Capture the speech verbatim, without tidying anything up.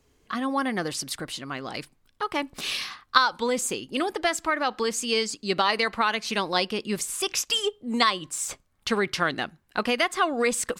I don't want another subscription in my life. Okay. Uh, Blissy. You know what the best part about Blissy is? You buy their products, you don't like it, you have sixty nights to return them. Okay, that's how risk